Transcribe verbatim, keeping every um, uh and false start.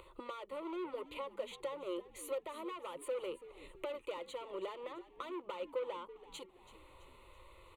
माधवने मोठ्या कष्टाने स्वतःला वाचवले, पण त्याच्या मुलांना आणि बायकोला